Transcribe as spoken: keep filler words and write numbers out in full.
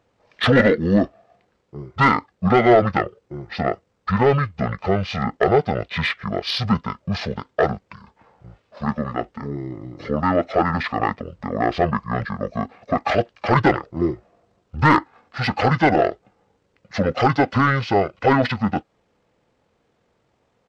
ちょうど上。うん、で、裏側見たの。うん、そしたら、ピラミッドに関するあなたの知識は全て嘘であるっていう振り込みがあって、うん、これは借りるしかないと思って、俺はさんびゃくよんじゅうろく、これか借りたのよ。うん、で、そして借りたら、その借りた店員さん、対応してくれた